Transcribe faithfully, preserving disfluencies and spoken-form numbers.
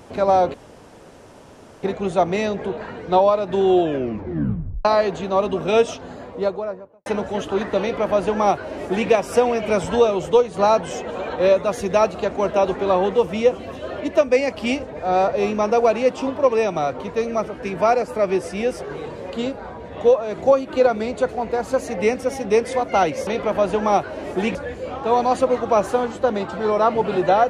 aquela, aquele cruzamento na hora do tarde, na hora do rush, e agora já está sendo construído também para fazer uma ligação entre as duas, os dois lados é, da cidade, que é cortado pela rodovia. E também aqui ah, em Mandaguaria tinha um problema, aqui tem, uma, tem várias travessias que co corriqueiramente acontecem acidentes, acidentes fatais, também para fazer uma ligação. Então a nossa preocupação é justamente melhorar a mobilidade.